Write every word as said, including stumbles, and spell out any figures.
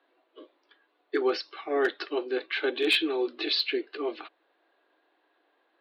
It was part of the traditional district of